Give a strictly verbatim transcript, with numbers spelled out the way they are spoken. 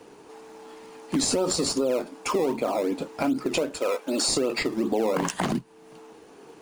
He serves as their tour guide and protector in search of the boy.